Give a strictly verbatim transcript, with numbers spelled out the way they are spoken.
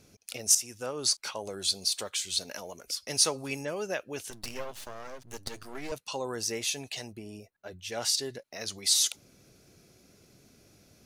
and see those colors and structures and elements. And so we know that with the D L five, the degree of polarization can be adjusted as we scroll